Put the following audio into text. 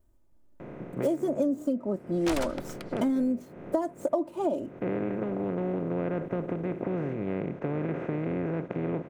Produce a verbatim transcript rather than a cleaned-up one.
isn't in sync with yours, and that's okay. Era tanto de colher, então ele fez aquilo